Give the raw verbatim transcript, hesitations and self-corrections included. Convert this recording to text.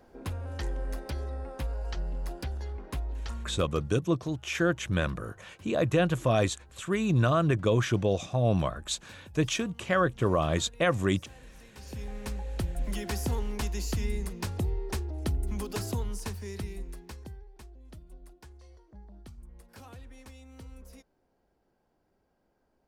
Of a biblical church member, he identifies three non-negotiable hallmarks that should characterize every